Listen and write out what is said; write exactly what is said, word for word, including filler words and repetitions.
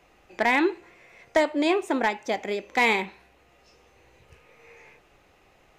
pram tập niếng xâm rạch chặt riệp ca